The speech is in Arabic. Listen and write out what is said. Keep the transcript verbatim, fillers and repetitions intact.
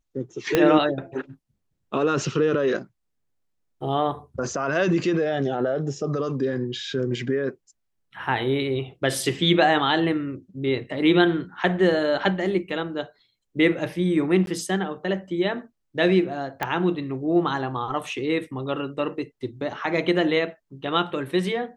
كانت ايه سفريه. رأيك؟ اه لا، سفريه رايقه. اه. بس على الهادي كده يعني، على قد الصد رد يعني، مش مش بيات. حقيقي، بس في بقى يا معلم بي... تقريبا حد حد قال لي الكلام ده. بيبقى فيه يومين في السنة او ثلاث ايام، ده بيبقى تعامد النجوم على ما اعرفش ايه في مجرة درب التباء، حاجة كده اللي هي الجماعة بتوع الفيزياء